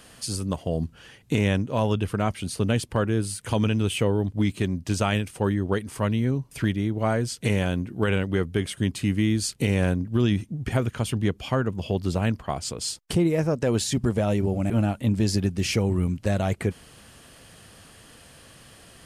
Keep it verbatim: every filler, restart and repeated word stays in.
in the home and all the different options. So the nice part is coming into the showroom, we can design it for you right in front of you, three D wise, and right in it we have big screen T Vs and really have the customer be a part of the whole design process. Katie, I thought that was super valuable when I went out and visited the showroom, that I could